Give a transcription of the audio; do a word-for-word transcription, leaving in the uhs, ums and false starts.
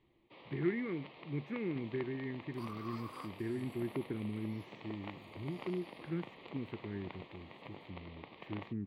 ベルリンはもちろんベルリンフィルもありますし、ベルリントリートオペラもありますし、本当にクラシックの世界だと一つの中心